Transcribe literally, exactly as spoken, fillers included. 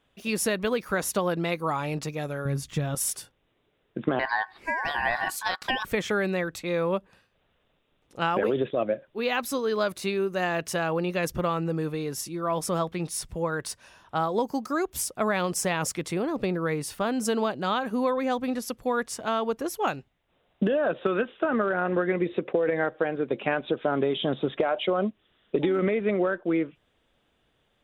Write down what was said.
Like you said, Billy Crystal and Meg Ryan together is just... It's mad. Fisher in there, too. Uh, yeah, we, we just love it. We absolutely love, too, that uh, when you guys put on the movies, you're also helping support uh, local groups around Saskatoon, helping to raise funds and whatnot. Who are we helping to support uh, with this one? Yeah, so this time around, we're going to be supporting our friends at the Cancer Foundation of Saskatchewan. They do amazing work. We've